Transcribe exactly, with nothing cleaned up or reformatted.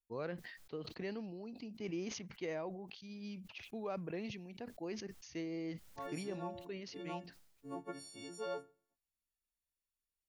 agora. Tô criando muito interesse, porque é algo que, tipo, abrange muita coisa, você cria muito conhecimento.